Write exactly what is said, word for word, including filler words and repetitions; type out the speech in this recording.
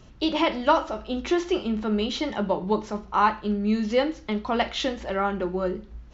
It had lots of interesting information about works of art in museums and collections around the world